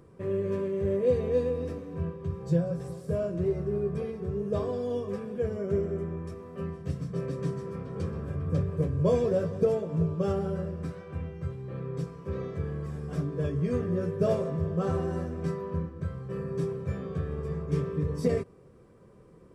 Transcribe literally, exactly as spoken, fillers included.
Just a little bit longer. 뭐라도 말 안다유녀도 말 If you take